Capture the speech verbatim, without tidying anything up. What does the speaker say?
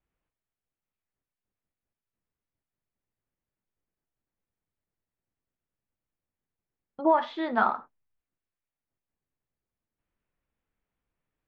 卧室呢？